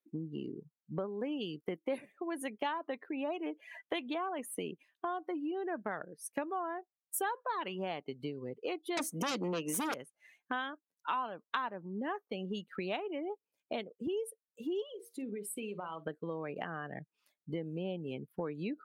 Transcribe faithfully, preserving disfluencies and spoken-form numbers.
you believe that there was a God that created the galaxy, uh, the universe? Come on. Somebody had to do it. It just didn't exist. Huh? Out of, out of nothing, he created it. And he's he's to receive all the glory, honor, dominion. For you